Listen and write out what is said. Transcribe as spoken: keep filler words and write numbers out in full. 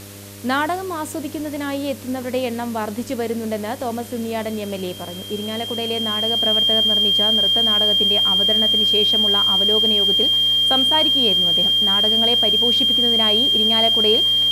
നാടകം ആസ്വദിക്കുന്നതിനായി എത്തുന്നവരുടെ എണ്ണം വർദ്ധിച്ചു വരുന്നുണ്ടെന്ന് Thomas Unniyadan M L A പറഞ്ഞു. ഇരിങ്ങാലക്കുടയിലെ നാടക പ്രവർത്തകർ നിർമ്മിച്ച നൃത്ത നാടകത്തിന്റെ അവതരണത്തിന് ശേഷമുള്ള അവലോകന യോഗത്തിൽ സംസാരിക്കുകയായിരുന്നു അദ്ദേഹം. നാടകങ്ങളെ പരിപോഷിപ്പിക്കുന്നതിനായി ഇരിങ്ങാലക്കുടയിൽ